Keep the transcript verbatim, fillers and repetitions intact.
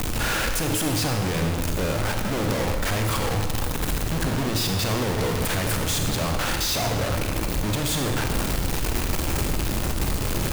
在最上缘的漏斗开口，你可不可以行销漏斗的开口是比较小的？也就是